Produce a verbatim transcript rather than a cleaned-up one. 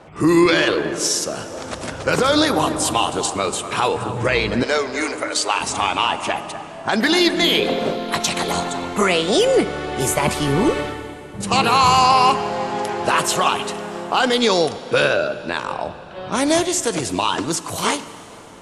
Who else? There's only one smartest, most powerful brain in the known universe last time I checked. And believe me, I check a lot. Brain? Is that you? Ta-da! That's right. I'm in your bird now. I noticed that his mind was quite